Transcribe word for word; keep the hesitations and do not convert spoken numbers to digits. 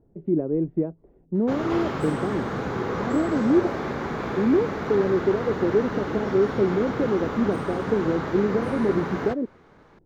Filadelfia no abre ventanas, abre avenidas. Y no con la necesidad de poder sacar de esta inercia negativa casa en lugar de modificar el